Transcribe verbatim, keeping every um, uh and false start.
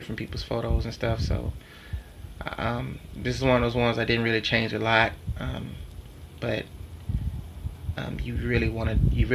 from people's photos and stuff. So um, this is one of those ones I didn't really change a lot, um, but um, you really want to you